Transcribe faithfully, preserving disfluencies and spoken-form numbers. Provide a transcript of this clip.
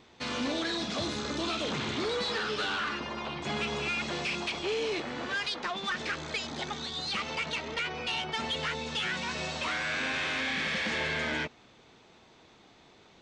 あの俺を倒すことなど無理なんだ。無理と分かっていてもやんなきゃなんねえ時だってあるんだ。